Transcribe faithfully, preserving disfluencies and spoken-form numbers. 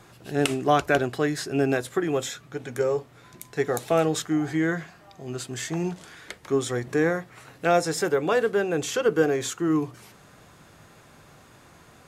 and lock that in place, and then that's pretty much good to go. Take our final screw here on this machine, goes right there. Now, as I said, there might have been and should have been a screw